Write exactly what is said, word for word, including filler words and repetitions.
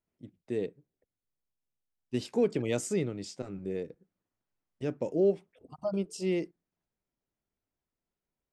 行って、で、飛行機も安いのにしたんで、やっぱ往復、片道